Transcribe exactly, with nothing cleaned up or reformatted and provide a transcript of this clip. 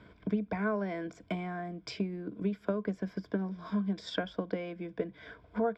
rebalance and to refocus. If it's been a long and stressful day, if you've been working